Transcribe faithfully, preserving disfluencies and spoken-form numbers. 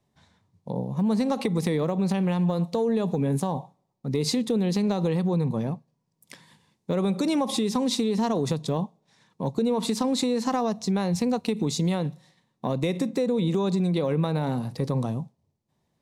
어, 한번 생각해 보세요. 여러분 삶을 한번 떠올려 보면서 내 실존을 생각을 해보는 거예요. 여러분 끊임없이 성실히 살아오셨죠? 어, 끊임없이 성실히 살아왔지만 생각해 보시면 어, 내 뜻대로 이루어지는 게 얼마나 되던가요?